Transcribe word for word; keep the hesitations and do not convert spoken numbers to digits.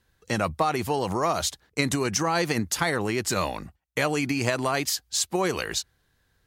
and a body full of rust into a drive entirely its own. L E D headlights, spoilers,